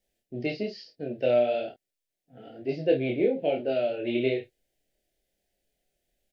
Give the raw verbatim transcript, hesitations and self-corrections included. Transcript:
This is the uh, this is the video for the relay.